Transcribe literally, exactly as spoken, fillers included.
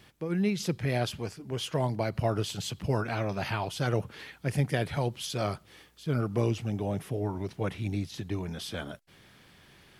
But it needs to pass with, with strong bipartisan support out of the House. That'll, I think that helps uh, Senator Boozman going forward with what he needs to do in the Senate.